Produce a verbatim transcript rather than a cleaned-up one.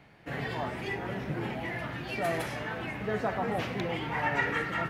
So there's like a whole field there.